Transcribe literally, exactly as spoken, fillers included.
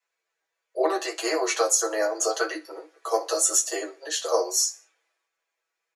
Ohne die geostationären Satelliten kommt das System nicht aus.